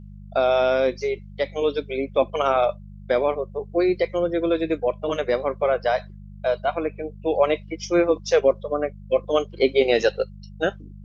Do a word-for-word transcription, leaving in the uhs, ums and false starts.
আহ, যে টেকনোলজি গুলি তখন আহ, ব্যবহার হতো, ওই টেকনোলজি গুলো যদি বর্তমানে ব্যবহার করা যায়, আহ, তাহলে কিন্তু অনেক কিছুই হচ্ছে বর্তমানে বর্তমানকে এগিয়ে নিয়ে যেত, না?